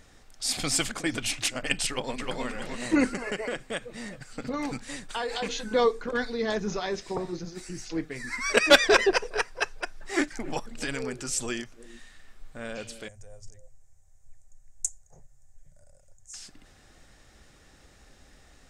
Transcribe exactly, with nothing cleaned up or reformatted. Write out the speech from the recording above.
Specifically the giant troll in the corner. Who, I, I should note, currently has his eyes closed as if he's sleeping. Walked in and went to sleep. Uh, that's fantastic.